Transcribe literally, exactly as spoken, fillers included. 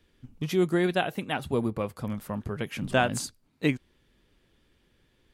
Would you agree with that? I think that's where we're both coming from, predictions. That's ex-